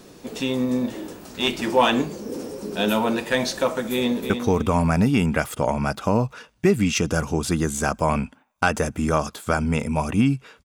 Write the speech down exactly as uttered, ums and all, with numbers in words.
پردامنه این رفت و آمدها به ویژه در حوزه زبان، ادبیات و معماری